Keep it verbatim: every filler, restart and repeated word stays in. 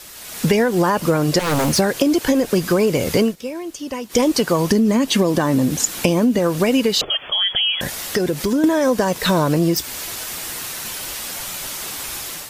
Their lab-grown diamonds are independently graded and guaranteed identical to natural diamonds, and they're ready to ship. Go to Blue Nile dot com and use